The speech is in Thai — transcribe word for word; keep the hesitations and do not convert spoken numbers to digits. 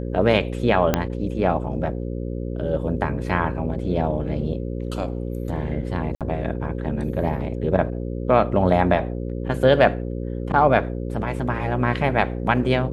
แล้วแวกเที่ยวนะที่เที่ยวของแบบเออคนต่างชาติเขามาเที่ยวอะไรอย่างนี้ครับใช่ใช่ถ้าไปแบบพักแถวนั้นก็ได้หรือแบบก็โรงแรมแบบถ้าเซิร์ชแบบถ้าเอาแบบสบายๆแล้วมาแค่แบบวันเดียว